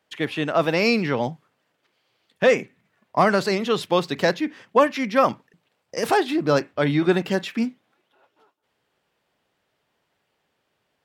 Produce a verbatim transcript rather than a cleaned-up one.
description of an angel. Hey, aren't us angels supposed to catch you? Why don't you jump? If I was you, I'd be like, are you going to catch me?